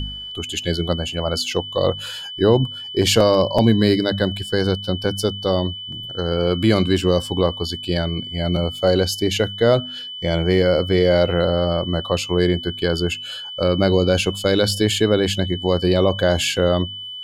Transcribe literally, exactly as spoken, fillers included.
is nézünk, annál is nyilván ez sokkal jobb. És a, ami még nekem kifejezetten tetszett, a Beyond Visual foglalkozik ilyen, ilyen fejlesztésekkel, ilyen vé er, meg hasonló érintőkijelzős megoldások fejlesztésével, és nekik volt egy ilyen lakás